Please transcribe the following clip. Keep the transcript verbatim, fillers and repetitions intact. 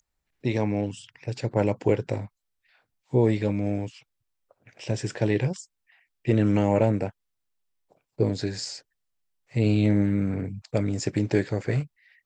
digamos, la chapa de la puerta o digamos las escaleras tienen una baranda. Entonces, em, también se pintó de café